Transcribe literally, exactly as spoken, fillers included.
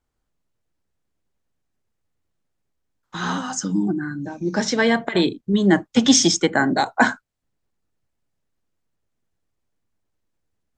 ああ、そうなんだ。昔はやっぱりみんな敵視してたんだ。